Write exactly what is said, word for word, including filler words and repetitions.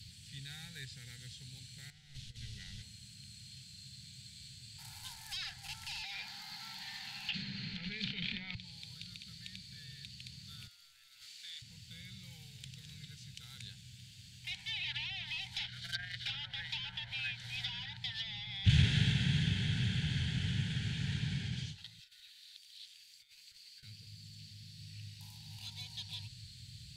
finale sarà verso Montato di Ugano. Adesso siamo esattamente sul portello zona universitaria.